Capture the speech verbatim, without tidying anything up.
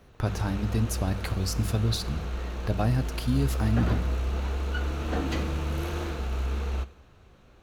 Partei mit den zweitgrößten Verlusten. Dabei hat Kiew einen